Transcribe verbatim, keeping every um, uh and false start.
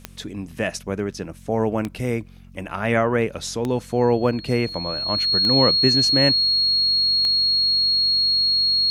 to invest, whether it's in a four oh one k, an I R A, a solo four oh one k, if I'm an entrepreneur, a businessman.